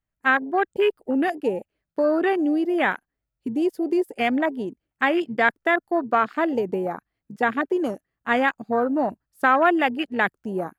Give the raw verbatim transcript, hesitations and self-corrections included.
ᱟᱠᱵᱚᱨ ᱴᱷᱤᱠ ᱩᱱᱟᱹᱜ ᱜᱮ ᱯᱟᱹᱣᱨᱟᱹ ᱧᱩᱭ ᱨᱮᱭᱟᱜ ᱫᱤᱥᱦᱩᱫᱤᱥ ᱮᱢ ᱞᱟᱹᱜᱤᱫ ᱟᱭᱤᱡ ᱰᱟᱠᱛᱟᱨ ᱠᱚ ᱵᱟᱦᱟᱞ ᱞᱮᱫᱮᱭᱟ ᱡᱟᱦᱟᱸ ᱛᱤᱱᱟᱹᱜ ᱟᱭᱟᱜ ᱦᱚᱲᱢᱚ ᱥᱟᱣᱟᱨ ᱞᱟᱹᱜᱤᱫ ᱞᱟᱹᱠᱛᱤᱭᱟ ᱾